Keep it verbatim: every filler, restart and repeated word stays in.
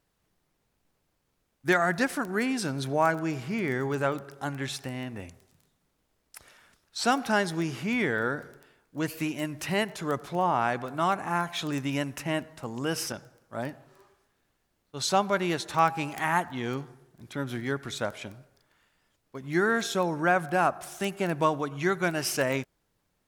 There are different reasons why we hear without understanding. Sometimes we hear with the intent to reply, but not actually the intent to listen, right? So somebody is talking at you in terms of your perception, but you're so revved up thinking about what you're going to say,